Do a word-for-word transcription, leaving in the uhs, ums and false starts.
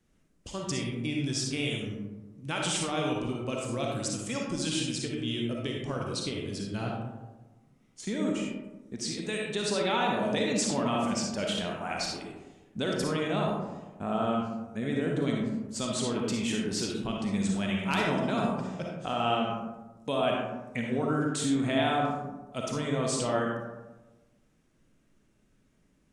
punting in this game, not just for Iowa, but for Rutgers. The field position is going to be a big part of this game, is it not? It's huge. It's just like Iowa. They didn't score an offensive touchdown last week. They're three and oh. Uh, maybe they're doing some sort of T-shirt that says punting is winning. I don't know. Uh, but in order to have a three and oh start,